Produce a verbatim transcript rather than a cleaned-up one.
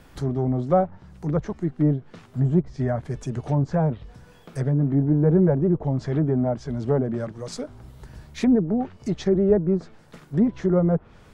oturduğunuzda burada çok büyük bir müzik ziyafeti, bir konser, efendim bülbüllerin verdiği bir konseri dinlersiniz. Böyle bir yer burası. Şimdi bu içeriye biz bir kilometre